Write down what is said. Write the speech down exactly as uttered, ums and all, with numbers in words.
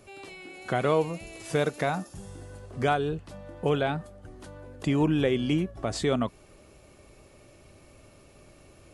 Karov, cerca. Gal, hola. Tiul Leili, paseo nocturno.